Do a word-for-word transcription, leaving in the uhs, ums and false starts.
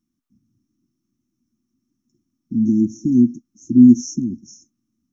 They shoot three six.